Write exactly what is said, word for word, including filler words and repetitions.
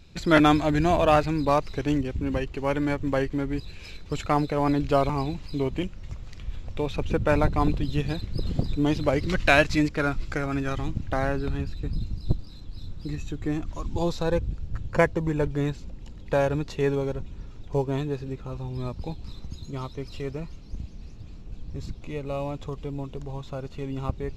मेरा नाम अभिनव और आज हम बात करेंगे अपनी बाइक के बारे में। अपनी बाइक में भी कुछ काम करवाने जा रहा हूँ, दो तीन। तो सबसे पहला काम तो ये है कि मैं इस बाइक में टायर चेंज करा करवाने जा रहा हूँ। टायर जो हैं इसके घिस चुके हैं और बहुत सारे कट भी लग गए हैं, इस टायर में छेद वगैरह हो गए हैं। जैसे दिखाता हूँ मैं आपको, यहाँ पे एक छेद है, इसके अलावा छोटे मोटे बहुत सारे छेद। यहाँ पे